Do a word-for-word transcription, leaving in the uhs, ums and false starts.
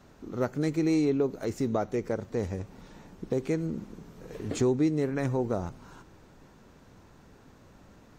रखने के लिए ये लोग ऐसी बातें करते हैं, लेकिन जो भी निर्णय होगा